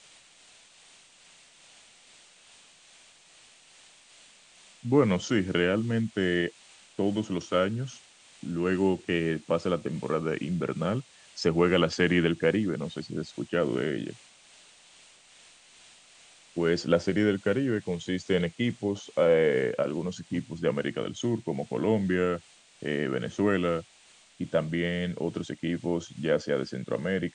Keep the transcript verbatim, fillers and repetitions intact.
Bueno, sí, realmente todos los años, luego que pasa la temporada invernal, se juega la Serie del Caribe, no sé si has escuchado de ella. Pues la Serie del Caribe consiste en equipos, eh, algunos equipos de América del Sur, como Colombia, eh, Venezuela, y también otros equipos, ya sea de Centroamérica